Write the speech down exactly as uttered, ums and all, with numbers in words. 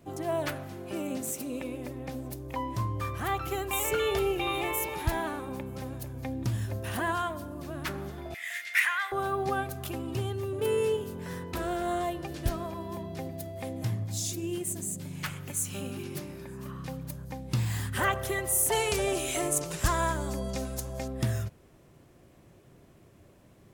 He's here. I can see His power, power, power working in me. I know that Jesus is here. I can see His power.